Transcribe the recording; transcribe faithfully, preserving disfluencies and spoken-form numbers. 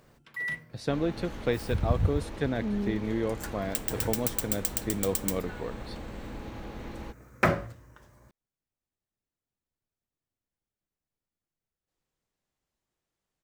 Assembly took place at Alco's Schenectady, mm. New York plant, the foremost Schenectady locomotive works.